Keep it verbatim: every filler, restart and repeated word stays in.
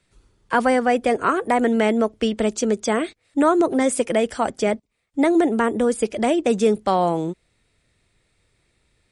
អ្វីៗទាំងអស់ដែលមិនមែនមកពីព្រះជាម្ចាស់នាំមកនៅសេចក្តីខកចិត្តនិងមិនបានដោយសេចក្តីដែលយើងប៉ង